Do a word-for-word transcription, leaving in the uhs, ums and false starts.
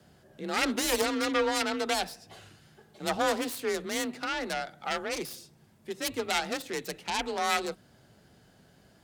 You know, I'm big, I'm number one, I'm the best. And the whole history of mankind, our, our race, if you think about history, it's a catalog of